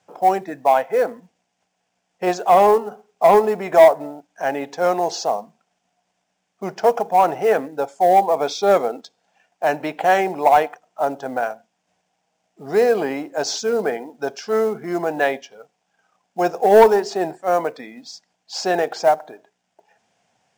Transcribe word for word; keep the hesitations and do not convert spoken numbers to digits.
appointed by him, his own only begotten and eternal Son, who took upon him the form of a servant and became like unto man, really assuming the true human nature with all its infirmities, sin accepted,